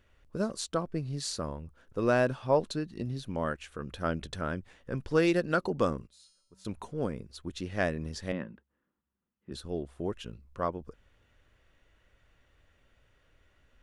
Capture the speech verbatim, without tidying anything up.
Without stopping his song, the lad halted in his march from time to time and played at knucklebones with some coins which he had in his hand. His whole fortune, probably.